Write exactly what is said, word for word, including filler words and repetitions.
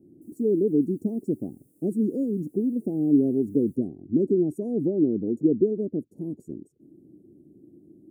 Your liver detoxify. As we age, glutathione levels go down, making us all vulnerable to a buildup of toxins.